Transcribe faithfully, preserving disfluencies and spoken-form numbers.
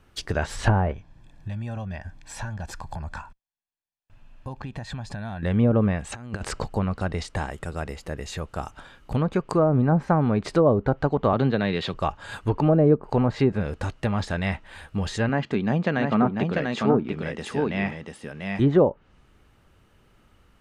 きください。レミオロメンさんがつここのか。お送りいたしましたのはレミオロメンさんがつここのかでした。いかがでしたでしょうか。この曲は皆さんも一度は歌ったことあるんじゃないでしょうか。僕もね、よくこのシーズン歌ってましたね。もう知らない人いないんじゃないかなってくらい超有名ですよね。以上。